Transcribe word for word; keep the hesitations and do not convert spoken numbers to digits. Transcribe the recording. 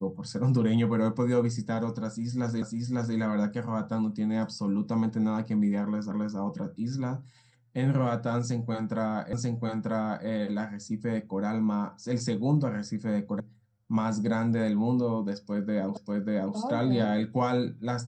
o por ser hondureño, pero he podido visitar otras islas, de las islas y la verdad que Roatán no tiene absolutamente nada que envidiarles darles a otras islas. En Roatán se encuentra, se encuentra eh, el arrecife de coral más, el segundo arrecife de coral más grande del mundo después de, después de Australia, Oh, el cual las